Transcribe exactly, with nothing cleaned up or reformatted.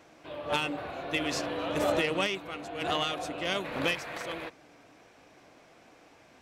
And there was the, the away fans weren't allowed to go. And basically, some